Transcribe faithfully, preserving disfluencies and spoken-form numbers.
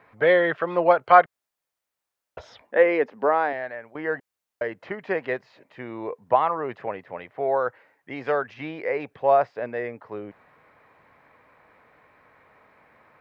Barry from the What Podcast. Hey, it's Brian, and we are giving away two tickets to Bonnaroo twenty twenty-four. These are G A plus, and they include